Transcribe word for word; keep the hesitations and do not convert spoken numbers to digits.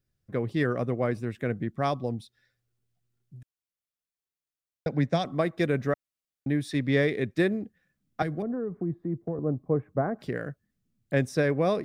go here. Otherwise, there's going to be problems that we thought might get addressed in the new C B A. It didn't. I wonder if we see Portland push back here and say, well,